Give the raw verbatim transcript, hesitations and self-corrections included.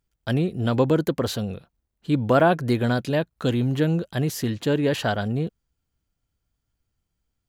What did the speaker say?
आनी नबबर्त प्रसंग हीं बराक देगणांतल्या करीमगंज आनी सिलचर ह्या शारांनी